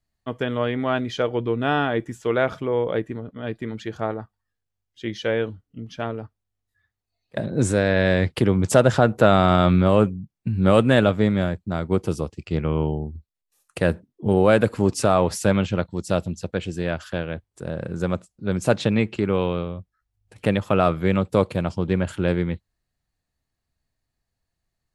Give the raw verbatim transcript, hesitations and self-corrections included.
נותן לו, אם הוא היה נשאר עוד עונה, הייתי סולח לו, הייתי, הייתי ממשיך הלאה. שישאר, אינשאללה. כן, זה כאילו מצד אחד אתה מאוד, מאוד נעלבים מההתנהגות הזאת, כאילו, כי הוא אוהד הקבוצה, הוא סמל של הקבוצה, אתה מצפה שזה יהיה אחרת. זה, זה מצד שני, כאילו, אתה כן יכול להבין אותו, כי אנחנו יודעים איך לוי